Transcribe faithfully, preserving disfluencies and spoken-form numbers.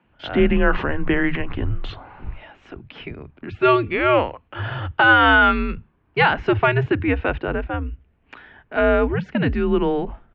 Stating um, our friend Barry Jenkins. Yeah, so cute. They're so cute. Um, yeah, so find us at B F F dot F M. Uh, we're just going to do a little